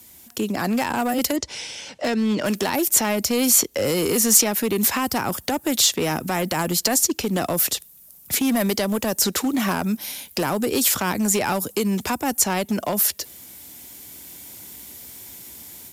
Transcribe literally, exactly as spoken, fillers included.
gegen angearbeitet. Und gleichzeitig ist es ja für den Vater auch doppelt schwer, weil dadurch, dass die Kinder oft viel mehr mit der Mutter zu tun haben, glaube ich, fragen sie auch in Papa-Zeiten oft